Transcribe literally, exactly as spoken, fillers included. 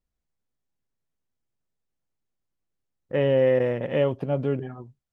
É, é o treinador dela.